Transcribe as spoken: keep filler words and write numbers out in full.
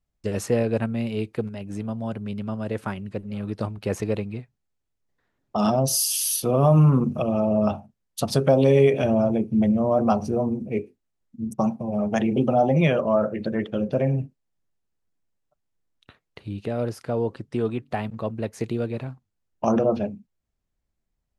जैसे अगर हमें एक मैक्सिमम और मिनिमम अरे फाइंड करनी होगी तो हम कैसे करेंगे? हाँ सो हम अ, सबसे पहले लाइक मिनिमम और मैक्सिमम एक वेरिएबल बना लेंगे और इटरेट करते रहेंगे। ठीक है, और इसका वो कितनी होगी टाइम कॉम्प्लेक्सिटी वगैरह? Order of N.